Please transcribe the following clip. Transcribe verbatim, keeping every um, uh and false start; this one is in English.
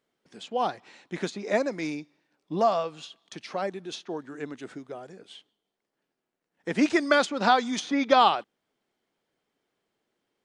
this. Why? Because the enemy loves to try to distort your image of who God is. If he can mess with how you see God,